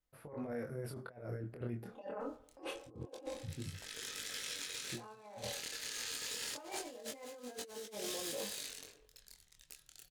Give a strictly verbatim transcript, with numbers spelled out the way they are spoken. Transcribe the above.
forma de, de su cara, del perrito. ¿Perro? Sí. A ver, ¿cuál es el océano más grande del mundo?